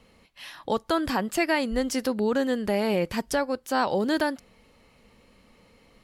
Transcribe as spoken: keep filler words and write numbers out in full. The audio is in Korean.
어떤 단체가 있는지도 모르는데 다짜고짜 어느 단체